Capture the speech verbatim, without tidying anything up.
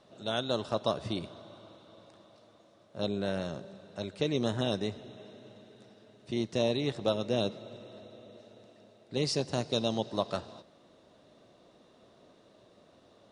لعل الخطأ فيه. الكلمة هذه في تاريخ بغداد ليست هكذا مطلقة،